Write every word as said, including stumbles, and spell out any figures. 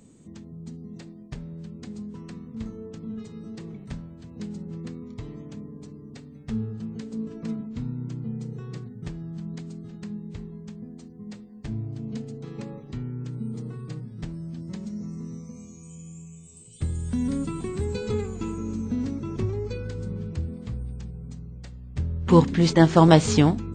Pour plus d'informations,